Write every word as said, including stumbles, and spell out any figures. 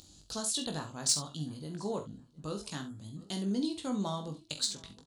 Clustered about I saw Enid and Gordon, both cameramen, and a miniature mob of extra people.